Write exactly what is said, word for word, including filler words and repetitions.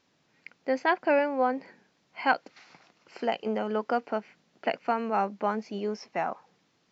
the south Korean won held flat in the local perf platform while Bond yields fell